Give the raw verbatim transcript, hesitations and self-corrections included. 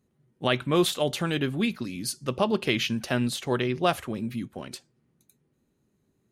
Like most alternative weeklies, the publication tends toward a left-wing viewpoint.